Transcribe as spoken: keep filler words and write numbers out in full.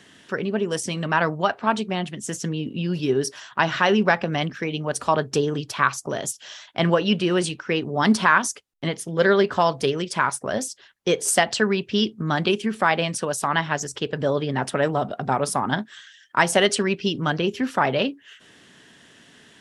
for anybody listening, no matter what project management system you, you use, I highly recommend creating what's called a daily task list. And what you do is you create one task, and it's literally called daily task list. It's set to repeat Monday through Friday. And so Asana has this capability, and that's what I love about Asana. I set it to repeat Monday through Friday.